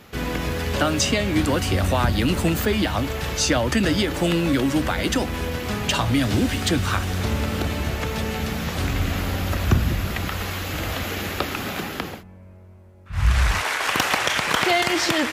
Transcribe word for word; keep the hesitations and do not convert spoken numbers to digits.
当千余朵铁花迎空飞扬，小镇的夜空犹如白昼，场面无比震撼。真是